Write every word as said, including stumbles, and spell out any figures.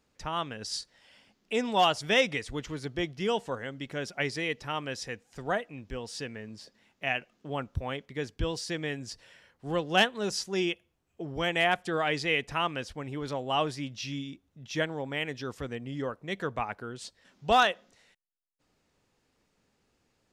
Thomas in Las Vegas, which was a big deal for him because Isaiah Thomas had threatened Bill Simmons at one point because Bill Simmons relentlessly went after Isaiah Thomas when he was a lousy G general manager for the New York Knickerbockers. But